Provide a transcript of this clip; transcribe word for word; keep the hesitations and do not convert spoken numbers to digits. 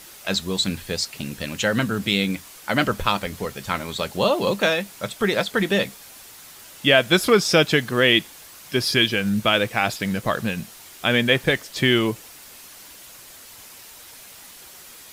as Wilson Fisk Kingpin, which I remember being, I remember popping for at the time. It was like, whoa, okay, that's pretty, that's pretty big. Yeah, this was such a great decision by the casting department. I mean, they picked two